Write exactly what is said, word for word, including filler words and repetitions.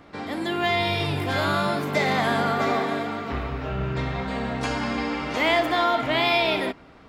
And the rain comes down. There's no pain.